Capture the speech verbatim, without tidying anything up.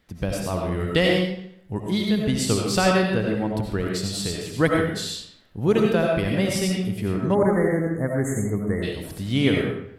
the best out of your day, or even be so excited that you want to break some sales records. Wouldn't that be amazing if you're motivated every single day of the year?